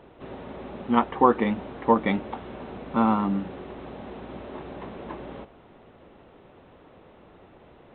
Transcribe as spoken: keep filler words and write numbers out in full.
not twerking, torquing. Um,